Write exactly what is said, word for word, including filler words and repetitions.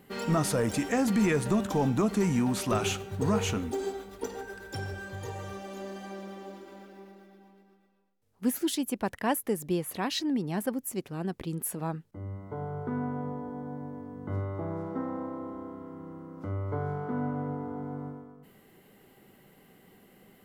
на сайті ес бі ес крапка ком крапка ей ю слеш Russian. Вы слушаете подкаст эс би эс Russian. Меня зовут Светлана Принцева.